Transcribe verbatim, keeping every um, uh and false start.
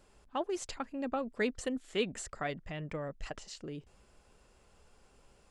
Always talking about grapes and figs, cried Pandora pettishly.